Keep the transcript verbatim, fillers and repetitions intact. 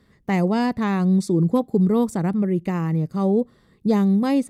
แต่ว่าทางศูนย์ควบคุมโรคสหรัฐอเมริกาเนี่ยเขายังไม่